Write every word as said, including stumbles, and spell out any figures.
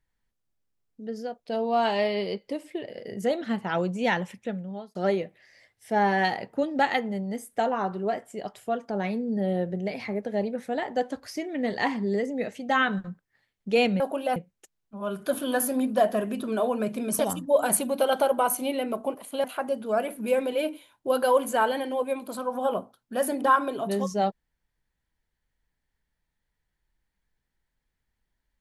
بالظبط. هو آه، الطفل زي ما هتعوديه على فكرة من هو صغير. فكون بقى ان الناس طالعة دلوقتي اطفال طالعين آه، بنلاقي حاجات غريبة، فلا ده تقصير من الاهل، لازم يبقى فيه دعم جامد. كلها. هو الطفل لازم يبدأ تربيته من أول ما يتم سنة. طبعا. أسيبه أسيبه ثلاث أربع سنين لما يكون أخلاق اتحدد وعرف بيعمل إيه، وأجي أقول زعلان إن هو بيعمل تصرف غلط. لازم دعم الأطفال. بالظبط.